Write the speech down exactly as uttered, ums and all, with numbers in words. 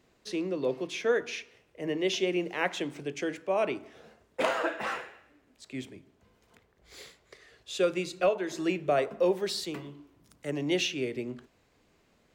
seeing the local church and initiating action for the church body. Excuse me. So these elders lead by overseeing and initiating